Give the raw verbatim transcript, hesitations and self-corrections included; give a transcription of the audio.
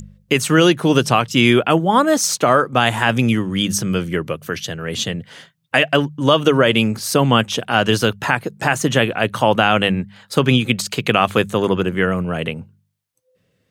It's really cool to talk to you. I want to start by having you read some of your book, First Generation. I, I love the writing so much. Uh, there's a pack, passage I, I called out and I was hoping you could just kick it off with a little bit of your own writing.